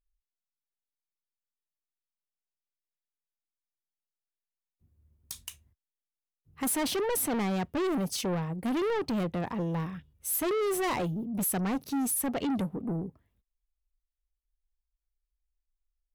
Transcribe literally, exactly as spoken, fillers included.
Hasashen masana ya bayyana cewa garin yau da yardar Allah sanyi za a yi bisa maki saba'in da hudu.